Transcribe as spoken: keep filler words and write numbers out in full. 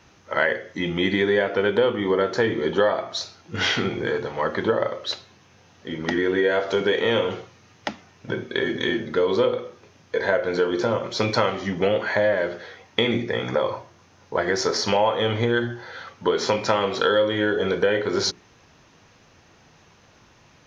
All right, immediately after the W, what I tell you, it drops. The market drops. Immediately after the M, it, it goes up. It happens every time. Sometimes you won't have anything though. Like it's a small M here, but sometimes earlier in the day, because this is